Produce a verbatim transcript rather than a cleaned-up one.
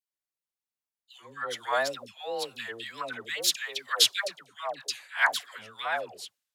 Rovers rise to polls and debut on the debate stage are expected to prompt attacks from his rivals.